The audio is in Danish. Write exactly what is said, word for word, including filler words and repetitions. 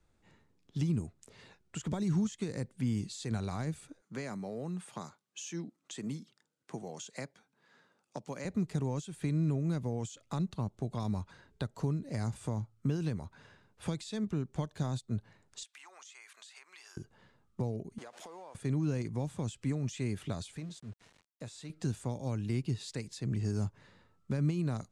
lige nu. Du skal bare lige huske, at vi sender live hver morgen fra syv til ni på vores app. Og på appen kan du også finde nogle af vores andre programmer, der kun er for medlemmer. For eksempel podcasten Spionchefens Hemmelighed, hvor jeg prøver at finde ud af, hvorfor spionchef Lars Findsen er sigtet for at lække statshemmeligheder. Hvad mener